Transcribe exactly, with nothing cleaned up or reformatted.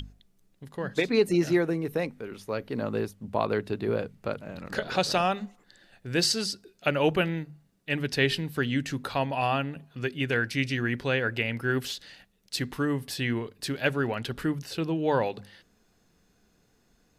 Of course. Maybe it's easier yeah. than you think. There's like, you know, they just bother to do it. But I don't know. Hassan, this is an open invitation for you to come on the either G G Replay or Game Groups to prove to to everyone, to prove to the world